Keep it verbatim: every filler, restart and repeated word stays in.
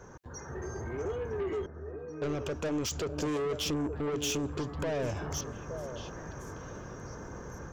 Наверное, потому что ты очень-очень тупая.